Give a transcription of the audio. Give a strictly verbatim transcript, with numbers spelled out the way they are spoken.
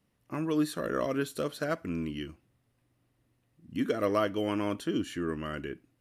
I'm really sorry that all this stuff's happening to you. You got a lot going on too, she reminded.